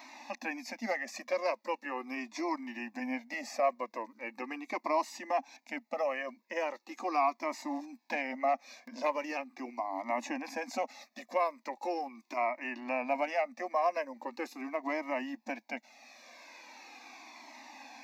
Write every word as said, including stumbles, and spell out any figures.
Altra iniziativa che si terrà proprio nei giorni di venerdì, sabato e domenica prossima, che però è, è articolata su un tema, la variante umana, cioè nel senso di quanto conta il, la variante umana in un contesto di una guerra ipertecnologica.